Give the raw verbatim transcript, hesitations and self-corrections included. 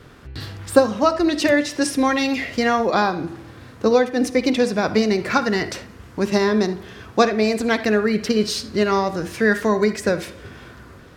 So welcome to church this morning. You know, um, the Lord's been speaking to us about being in covenant with Him and what it means. I'm not going to reteach, you know, the three or four weeks of